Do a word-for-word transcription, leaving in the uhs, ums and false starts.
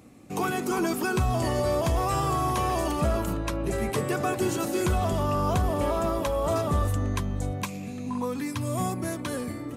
Connais que le vrai love. Depuis que t'es parti, je suis love. Molingo bébé.